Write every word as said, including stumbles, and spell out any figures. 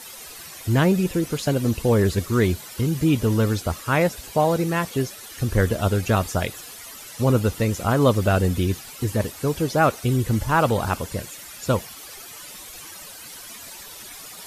ninety-three percent of employers agree Indeed delivers the highest quality matches compared to other job sites. One of the things I love about Indeed is that it filters out incompatible applicants. So,